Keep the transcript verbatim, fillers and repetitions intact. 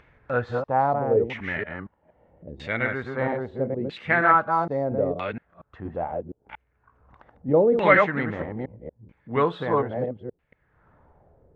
establishment. And Senator Sanders simply cannot stand up to that. The only question remains, will Sanders